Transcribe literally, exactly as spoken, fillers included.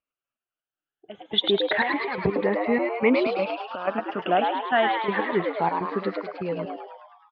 Es besteht kein Tabu dafür, Menschenrechtsfragen zur gleichen Zeit wie Handelsfragen zu diskutieren.